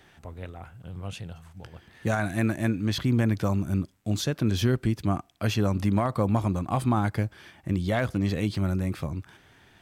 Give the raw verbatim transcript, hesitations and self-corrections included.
Barella, een waanzinnige voetballer. Ja, en, en misschien ben ik dan een ontzettende zeurpiet, maar als je dan Di Marco mag hem dan afmaken en die juicht dan eens eentje, maar dan denk van,